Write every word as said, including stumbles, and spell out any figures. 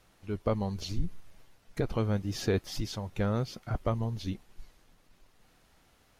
de Pamandzi, quatre-vingt-dix-sept, six cent quinze à Pamandzi